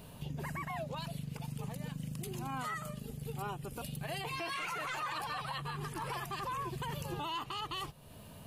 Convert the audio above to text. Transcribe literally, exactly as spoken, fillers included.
Wah, bahaya. Ah, ah tetap. Eh.